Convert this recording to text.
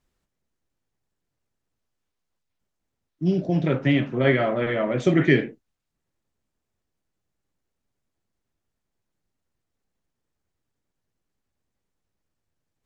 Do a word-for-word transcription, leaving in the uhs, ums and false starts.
Um contratempo, legal, legal. É sobre o quê?